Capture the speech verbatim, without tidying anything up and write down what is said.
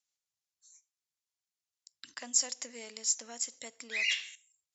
концерт велес двадцать пять лет